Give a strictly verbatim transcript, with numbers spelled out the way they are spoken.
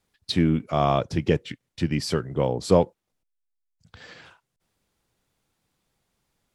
to uh, to get you to these certain goals. So